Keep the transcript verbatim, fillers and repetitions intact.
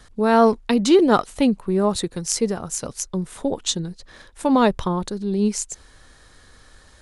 Well, I do not think we ought to consider ourselves unfortunate, for my part at least.